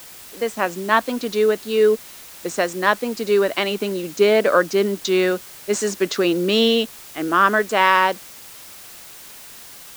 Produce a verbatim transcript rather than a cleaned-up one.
This has nothing to do with you. This has nothing to do with anything you did or didn't do. This is between me and mom or dad.